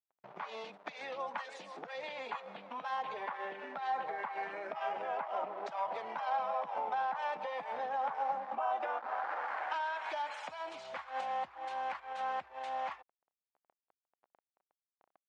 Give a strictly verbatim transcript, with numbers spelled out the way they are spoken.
We feel this way, my girl, my girl. Talking about my girl, my girl. I've got sunshine.